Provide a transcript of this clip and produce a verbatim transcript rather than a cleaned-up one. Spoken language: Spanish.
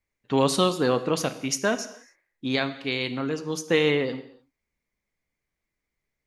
de otros artistas, y aunque no les guste